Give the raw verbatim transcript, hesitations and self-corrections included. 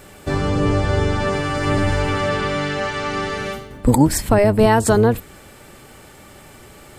Berufsfeuerwehr, sondern